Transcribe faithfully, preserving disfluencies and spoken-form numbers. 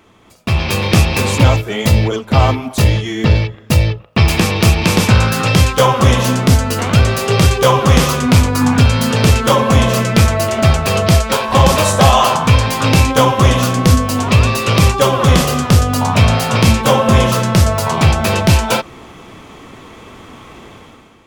'cause nothing will come to you. Don't wish, don't wish, don't wish upon a star. Don't wish, don't wish, don't wish.